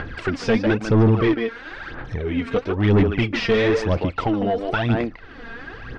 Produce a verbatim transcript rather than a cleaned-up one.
different segments a little bit. You know, you've got the really big shares like your Commonwealth Bank,